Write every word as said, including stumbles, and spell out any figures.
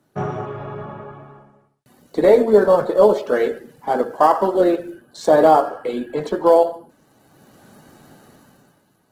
Today we are going to illustrate how to properly set up an integral